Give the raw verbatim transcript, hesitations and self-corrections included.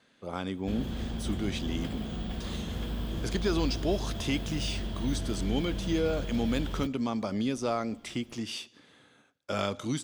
Reinigung zu durchleben. Es gibt ja so einen Spruch, täglich grüßt das Murmeltier. Im Moment könnte man bei mir sagen, täglich äh, grüßt